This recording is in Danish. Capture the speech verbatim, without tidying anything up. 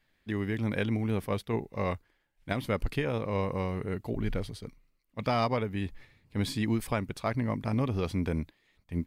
Det er jo i virkeligheden alle muligheder for at stå og nærmest være parkeret og, og øh, gro lidt af sig selv. Og der arbejder vi, kan man sige, ud fra en betragtning om, der er noget, der hedder sådan den, den